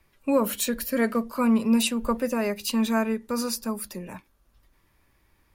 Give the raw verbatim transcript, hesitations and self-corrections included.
"Łowczy, którego koń nosił kopyta jak ciężary, pozostał w tyle."